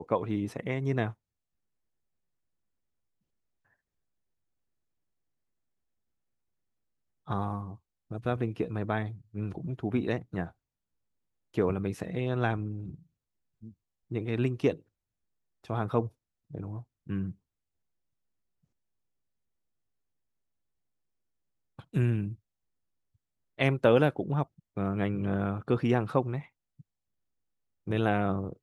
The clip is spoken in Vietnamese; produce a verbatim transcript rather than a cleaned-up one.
của cậu thì sẽ như nào? Ờ, lắp ráp linh kiện máy bay, ừ, cũng thú vị đấy nhỉ. Kiểu là mình sẽ làm những cái linh kiện cho hàng không, đấy đúng không? Ừ. Ừ. Em tớ là cũng học ờ, ngành ờ, cơ khí hàng không đấy, nên là